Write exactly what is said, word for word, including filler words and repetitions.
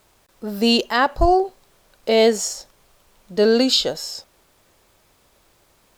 The apple is delicious.